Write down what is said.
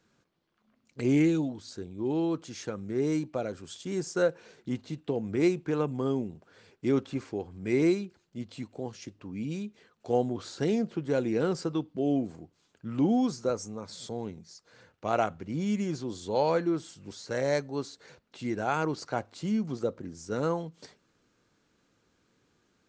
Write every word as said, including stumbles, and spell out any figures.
Eu, Senhor, te chamei para a justiça e te tomei pela mão. Eu te formei e te constituí como centro de aliança do povo, luz das nações, para abrires os olhos dos cegos, tirar os cativos da prisão